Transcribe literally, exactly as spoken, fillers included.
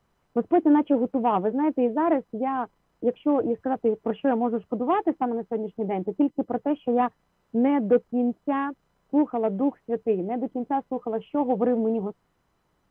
Господь наче готував. Ви знаєте, і зараз я, якщо і сказати, про що я можу шкодувати саме на сьогоднішній день, то тільки про те, що я не до кінця слухала Дух Святий, не до кінця слухала, що говорив мені Господь.